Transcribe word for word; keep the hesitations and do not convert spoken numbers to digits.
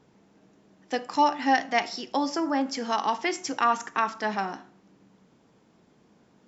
The court heard that he also went to her office to ask after her.